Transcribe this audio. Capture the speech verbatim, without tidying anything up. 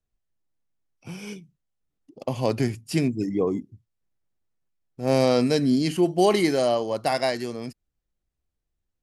哦，对，镜子有一，嗯、那你一说玻璃的，我大概就能。